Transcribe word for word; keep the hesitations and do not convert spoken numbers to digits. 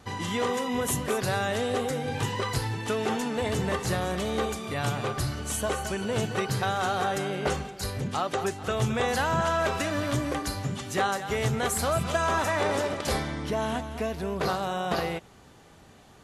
यूं मुस्कुराए तुमने न जाने क्या सपने दिखाए। अब तो मेरा दिल जागे न सोता है, क्या करूं हाय।